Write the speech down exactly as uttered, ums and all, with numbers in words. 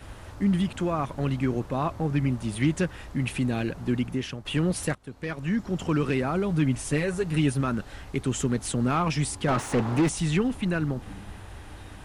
Une victoire en Ligue Europa en deux mille dix-huit, une finale de Ligue des Champions, certes perdue contre le Real en deux mille seize. Griezmann est au sommet de son art jusqu'à cette décision finalement